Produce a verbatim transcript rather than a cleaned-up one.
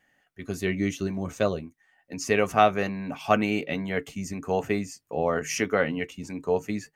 because they're usually more filling. Instead of having honey in your teas and coffees or sugar in your teas and coffees,